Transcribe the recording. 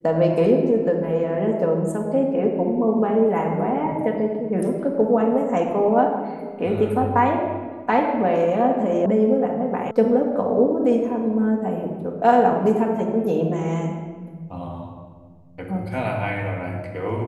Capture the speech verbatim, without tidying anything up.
Tại vì kiểu như từ ngày ra trường xong cái kiểu cũng mưu mê đi làm quá, cho nên nhiều lúc cái cũng quen với thầy cô á, kiểu chỉ có tán tán về á, thì đi với lại mấy bạn trong lớp cũ đi thăm thầy ơ lộn đi thăm thầy chủ nhiệm mà. Ờ, thì cũng khá là hay rồi này, kiểu